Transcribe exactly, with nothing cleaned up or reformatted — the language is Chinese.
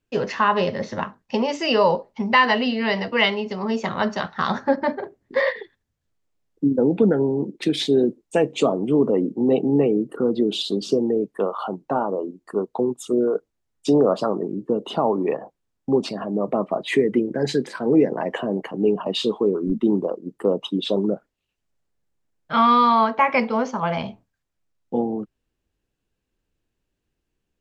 有差别的是吧？肯定是有很大的利润的，不然你怎么会想要转行？能不能就是在转入的那那一刻就实现那个很大的一个工资金额上的一个跳跃，目前还没有办法确定，但是长远来看，肯定还是会有一定的一个提升的。哦，大概多少嘞？哦，